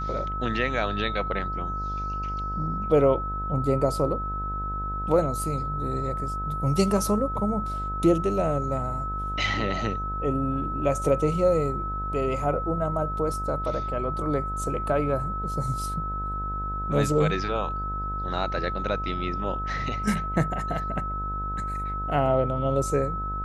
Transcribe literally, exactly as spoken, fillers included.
Para- Un Jenga, un Jenga, por ejemplo. Pero un Jenga solo. Bueno, sí, yo diría que es un Jenga solo, ¿cómo pierde la, la, la, el- la estrategia de, de dejar una mal puesta para que al otro le, se le caiga? O sea, no Pues por sé. eso, una batalla contra ti mismo. Ah, bueno, no lo sé.